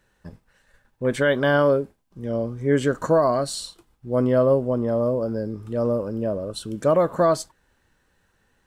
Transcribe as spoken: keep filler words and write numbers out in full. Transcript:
Which right now, you know, here's your cross. One yellow, one yellow, and then yellow and yellow. So we got our cross.